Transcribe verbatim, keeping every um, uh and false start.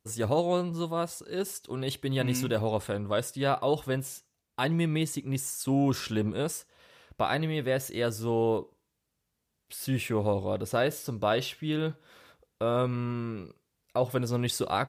dass es ja Horror und sowas ist und ich bin ja mhm. nicht so der Horrorfan, weißt du ja, auch wenn es anime-mäßig nicht so schlimm ist. Bei Anime wäre es eher so Psycho-Horror. Das heißt zum Beispiel, ähm, auch wenn es noch nicht so arg